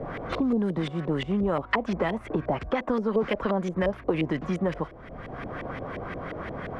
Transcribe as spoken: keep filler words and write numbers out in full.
Kimono de judo junior Adidas est à quatorze euros quatre-vingt-dix-neuf au lieu de dix-neuf euros.